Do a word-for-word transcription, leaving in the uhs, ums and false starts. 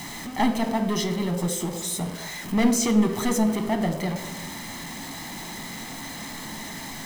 incapables de gérer leurs ressources, même si elles ne présentaient pas d'alternative.